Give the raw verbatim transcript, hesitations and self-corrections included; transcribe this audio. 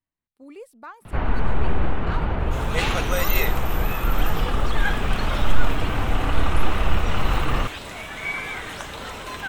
police ᱵᱟᱝ ᱥᱮᱴᱮᱨ ᱫᱷᱟᱹᱵᱤᱡ ᱟᱢ ᱮᱭ ᱠᱷᱚᱡ ᱡᱮ